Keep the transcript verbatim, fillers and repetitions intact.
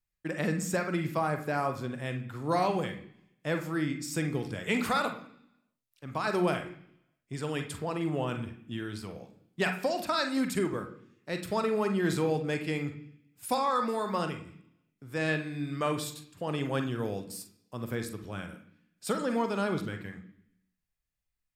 and seventy-five thousand and growing every single day. Incredible. And by the way, he's only twenty-one years old. Yeah, full-time YouTuber at twenty-one years old, making far more money than most twenty-one-year-olds on the face of the planet. Certainly more than I was making.